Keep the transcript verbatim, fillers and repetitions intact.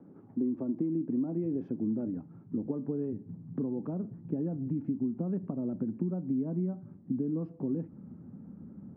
de infantil y primaria y de secundaria, lo cual puede provocar que haya dificultades para la apertura diaria de los colegios.